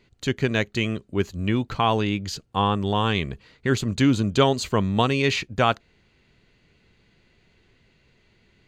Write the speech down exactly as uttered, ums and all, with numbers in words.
to connecting with new colleagues online. Here's some do's and don'ts from moneyish dot com.